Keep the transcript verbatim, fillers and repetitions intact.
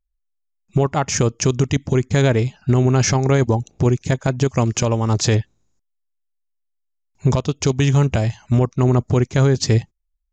মোট আটশো চোদ্দটি পরীক্ষাগারে নমুনা সংগ্রহ এবং পরীক্ষা কার্যক্রম চলমান আছে। গত চব্বিশ ঘন্টায় মোট নমুনা পরীক্ষা হয়েছে